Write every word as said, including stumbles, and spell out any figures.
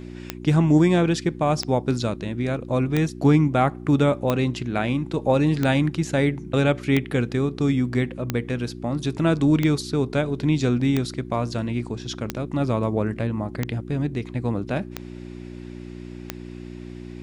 कि हम moving average के पास वापस जाते हैं, we are always going back to the orange line. तो ऑरेंज लाइन की साइड अगर आप ट्रेड करते हो तो you get a better response. जितना दूर ये उससे होता है उतनी जल्दी ये उसके पास जाने की कोशिश करता है, उतना ज़्यादा वॉलेटाइल मार्केट यहाँ पे हमें देखने को मिलता है।